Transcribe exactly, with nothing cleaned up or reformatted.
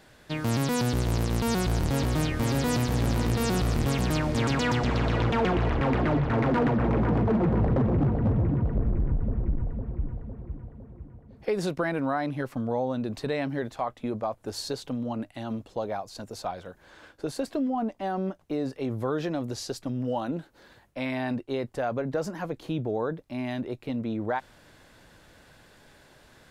Hey, this is Brandon Ryan here from Roland, and today I'm here to talk to you about the System one M plug-out synthesizer. So System one M is a version of the System one, and it uh, but it doesn't have a keyboard, and it can be wrapped